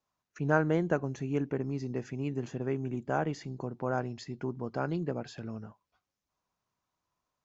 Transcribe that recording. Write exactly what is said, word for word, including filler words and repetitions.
Finalment aconseguí el permís indefinit del servei militar i s'incorporà a l'Institut Botànic de Barcelona.